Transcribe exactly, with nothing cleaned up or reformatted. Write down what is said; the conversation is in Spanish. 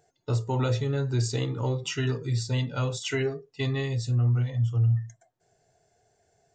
Las poblaciones de Saint-Austell y Saint-Austell tiene ese nombre en su honor.